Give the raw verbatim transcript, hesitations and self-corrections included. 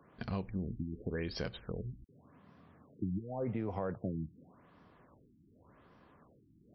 I hope you enjoyed today's episode. Why do hard things?